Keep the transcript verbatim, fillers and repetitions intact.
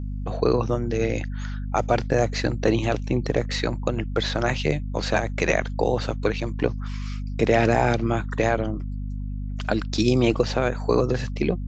los juegos donde aparte de acción tenéis harta interacción con el personaje, o sea, crear cosas, por ejemplo, crear armas, crear alquimia y cosas, juegos de ese estilo.